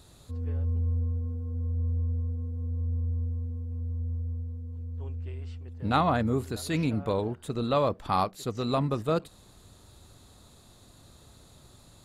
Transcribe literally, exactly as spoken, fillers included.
Now I move the singing bowl to the lower parts of the lumber vertebrae.